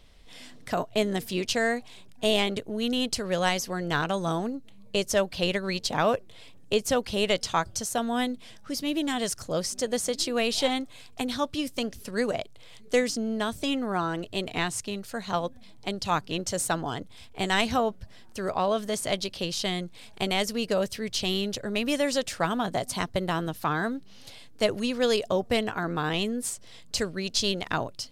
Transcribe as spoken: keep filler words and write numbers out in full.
co- in the future. And we need to realize we're not alone. It's okay to reach out. It's okay to talk to someone who's maybe not as close to the situation and help you think through it. There's nothing wrong in asking for help and talking to someone. And I hope through all of this education and as we go through change, or maybe there's a trauma that's happened on the farm, that we really open our minds to reaching out